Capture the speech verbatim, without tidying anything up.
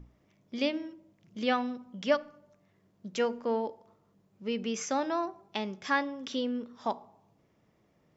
Lim Leong Geok Djoko Wibisono and Tan Kheam Hock